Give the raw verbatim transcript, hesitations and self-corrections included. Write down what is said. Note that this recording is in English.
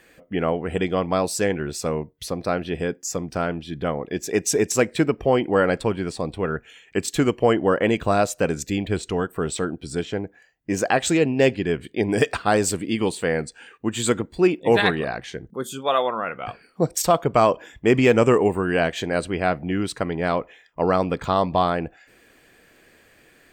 you know, hitting on Miles Sanders. So sometimes you hit, sometimes you don't. It's it's it's like to the point where, and I told you this on Twitter, it's to the point where any class that is deemed historic for a certain position is actually a negative in the eyes of Eagles fans, which is a complete exactly. overreaction. Which is what I want to write about. Let's talk about maybe another overreaction as we have news coming out around the combine.